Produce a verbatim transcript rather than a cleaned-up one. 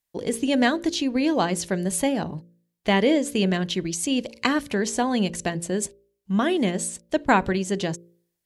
is the amount that you realize from the sale. That is the amount you receive after selling expenses minus the property's adjusted